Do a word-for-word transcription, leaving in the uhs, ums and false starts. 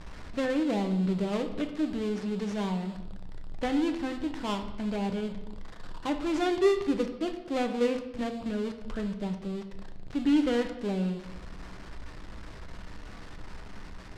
Very well, Indigo, it will be as you desire. Then he turned to Trot and added, I present you to the six lovely snub-nosed princesses, to be their slaves.